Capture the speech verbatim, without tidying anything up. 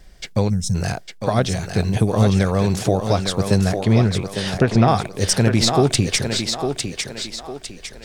owners in that project and who own their own fourplex within that community. But it's not. It's going to be school teachers.